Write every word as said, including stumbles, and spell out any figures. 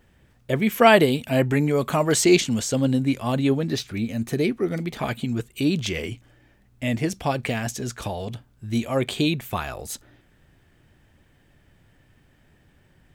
Every Friday, I bring you a conversation with someone in the audio industry, and today we're going to be talking with A J, and his podcast is called The Arcade Files.